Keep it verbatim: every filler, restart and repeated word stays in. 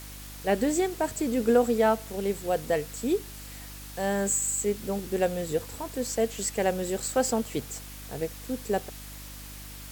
La deuxième partie du Gloria pour les voix d'alti, euh, c'est donc de la mesure trente-sept jusqu'à la mesure soixante-huit, avec toute la